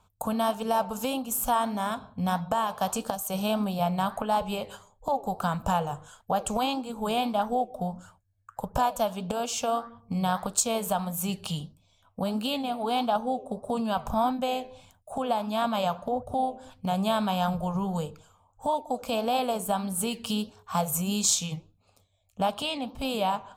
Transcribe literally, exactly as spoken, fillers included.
Kuna vilabu vingi sana na baa katika sehemu ya Nakulabye huku Kampala. Watu wengi huenda huku kupata vidosho na kucheza muziki. Wengine huenda huku kunywa pombe, kula nyama ya kuku na nyama ya nguruwe. Huku kelele za muziki haziishi. Lakini pia